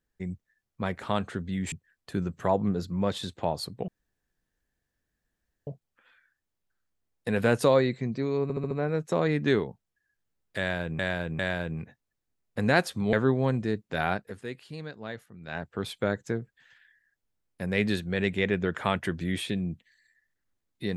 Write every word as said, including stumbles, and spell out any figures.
my contribution to the problem as much as possible. And if that's all you can do, then that's all you do. And and and and that's more. Everyone did that. If they came at life from that perspective, and they just mitigated their contribution, you